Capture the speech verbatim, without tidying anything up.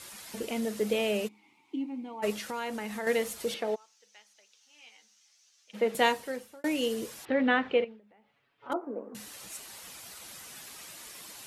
At the end of the day, even though I try my hardest to show up the best I can, if it's after three, they're not getting the best of me.